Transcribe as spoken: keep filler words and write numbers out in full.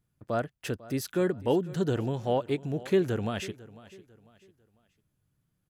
तेंपार छत्तीसगढ बौध्द धर्म हो एक मुखेल धर्म आशिल्लो.